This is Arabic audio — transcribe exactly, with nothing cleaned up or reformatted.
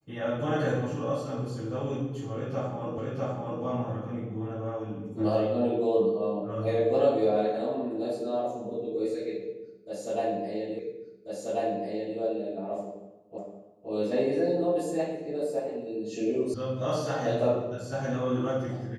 هي الجونة كانت مشهورة أصلًا، بس زوّد شهرتها حوار بقى مهرجان الجونة بقى والفن مهرجان الجونة آه، هي الجونة بي على كلام الناس اللي أنا أعرفهم برضه كويسة جدًا، بس غالية هي دي بس غالية هي دي بقى ال اللي أعرفها، وزي زي نظام الساحل كده، الساحل الشرير بالضبط آه، الساحل طب الساحل هو دلوقتي الترند.